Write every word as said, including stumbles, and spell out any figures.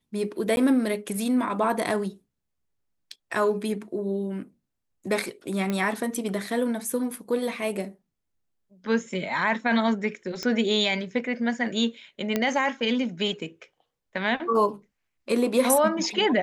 بيبقوا دايما مركزين مع بعض قوي، او بيبقوا دخ... يعني عارفة انتي بيدخلوا نفسهم في كل حاجة. بصي، عارفة انا قصدك تقصدي ايه؟ يعني فكرة مثلا ايه، ان الناس عارفة ايه اللي في بيتك. تمام. اه، إيه اللي بيحصل هو مش معايا. كده.